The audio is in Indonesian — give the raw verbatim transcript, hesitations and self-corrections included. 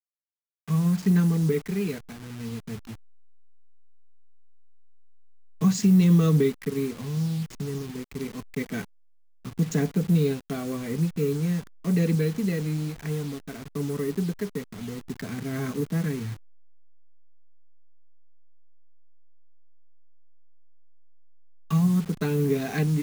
Oh, Cinnamon Bakery ya Kak namanya tadi. Oh, Cinema Bakery. Oh, Cinema Bakery. Oke Kak. Aku catat nih ya Kak. Wah, ini kayaknya oh dari berarti dari Ayam Bakar Artomoro itu deket ya Kak? Berarti ke arah utara ya? Oh, tetanggaan